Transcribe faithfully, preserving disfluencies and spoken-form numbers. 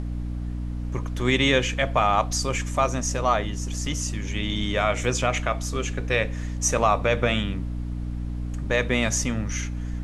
Porque tu irias, epá, há pessoas que fazem, sei lá, exercícios e às vezes acho que há pessoas que até, sei lá, bebem, bebem assim uns